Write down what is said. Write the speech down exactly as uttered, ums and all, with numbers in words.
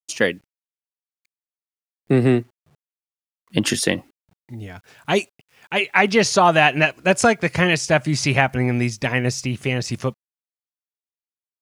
trade. Mm-hmm. Interesting. Yeah. I, I I just saw that, and that that's like the kind of stuff you see happening in these dynasty fantasy football